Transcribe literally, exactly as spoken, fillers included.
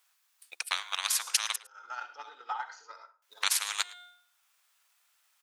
انت فاهم، انا بس كنتش اعرف. لا الراجل العكس بقى، بس اقول لك